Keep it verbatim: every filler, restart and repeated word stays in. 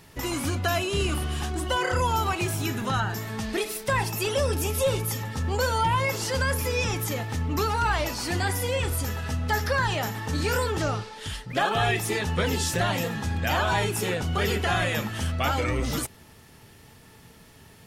Ты, затаив, здоровались едва. Представьте, люди, дети, бывает же на свете, бывает же на свете такая ерунда. Давайте помечтаем, давайте полетаем, подружимся.